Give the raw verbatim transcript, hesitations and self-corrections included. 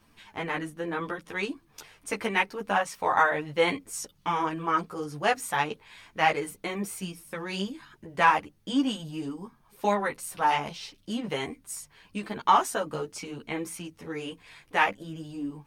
and that is the number three. To connect with us for our events on Monco's website, that is mc3.edu forward slash events. You can also go to mc3.edu